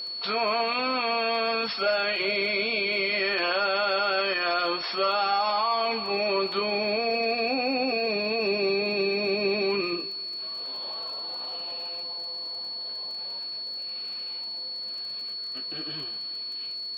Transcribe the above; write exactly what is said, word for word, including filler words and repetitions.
فإياي فاعبدون